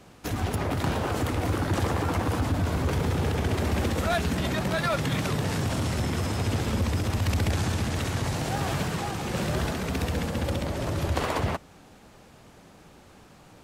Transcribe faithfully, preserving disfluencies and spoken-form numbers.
Вражеский вертолет вижу!